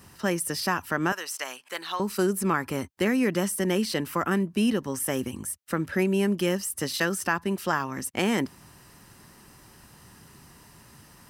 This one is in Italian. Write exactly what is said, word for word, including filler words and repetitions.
place to shop for Mother's Day than Whole Foods Market. They're your destination for unbeatable savings, from premium gifts to show-stopping flowers and